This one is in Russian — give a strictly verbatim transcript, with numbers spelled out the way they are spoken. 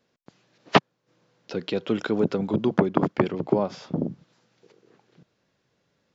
так я только в этом году пойду в первый класс